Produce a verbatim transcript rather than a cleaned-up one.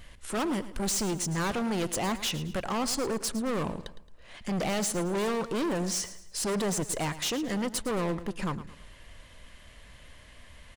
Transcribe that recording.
From it proceeds not only its action, but also its world. And as the will is, so does its action and its world become.